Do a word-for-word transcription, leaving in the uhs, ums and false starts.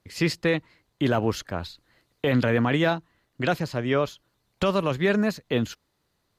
existe y la buscas. En Radio María, gracias a Dios, todos los viernes en su